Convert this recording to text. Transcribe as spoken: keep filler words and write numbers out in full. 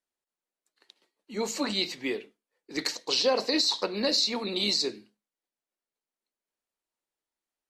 Yufeg yitbir, deg tqejjiṛt-is qqnen-as yiwen n yizen.